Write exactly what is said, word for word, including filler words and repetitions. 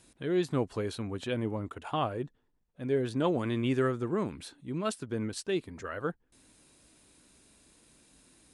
There is no place in which anyone could hide, and there is no one in either of the rooms. You must have been mistaken, driver."